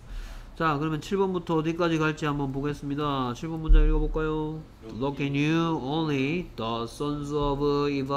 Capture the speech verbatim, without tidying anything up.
자, 그러면 칠 번부터 어디까지 갈지 한번 보겠습니다. 칠 번 문장 읽어볼까요? Look, can you only the sons of Eva